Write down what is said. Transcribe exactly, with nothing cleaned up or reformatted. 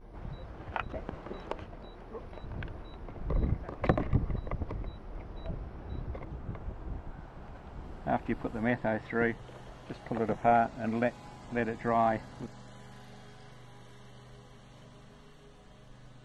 After you put the metho through, just pull it apart and let, let it dry.